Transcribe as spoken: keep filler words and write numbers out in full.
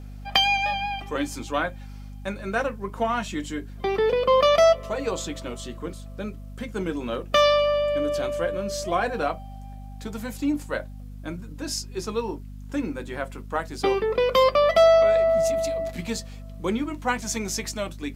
for instance, right? And, and that requires you to play your six note sequence, then pick the middle note in the tenth fret and then slide it up to the fifteenth fret. And th this is a little thing that you have to practice. So, uh, because when you've been practicing six notes